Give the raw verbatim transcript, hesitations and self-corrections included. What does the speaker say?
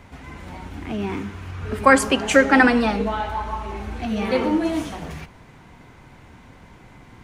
Ayan. Of course, picture ko naman yan. Ayan.